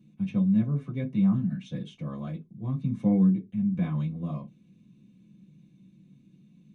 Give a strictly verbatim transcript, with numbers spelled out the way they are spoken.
"I shall never forget the honor," said Starlight, walking forward and bowing low.